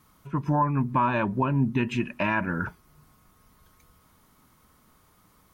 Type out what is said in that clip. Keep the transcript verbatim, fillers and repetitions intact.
Performed by a one-digit adder.